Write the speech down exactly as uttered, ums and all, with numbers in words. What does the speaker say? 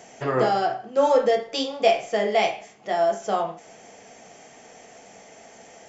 the no the thing that selects the songs